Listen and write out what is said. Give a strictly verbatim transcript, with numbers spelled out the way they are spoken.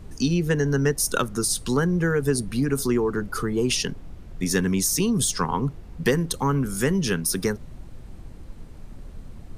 even in the midst of the splendor of his beautifully ordered creation. These enemies seem strong, bent on vengeance against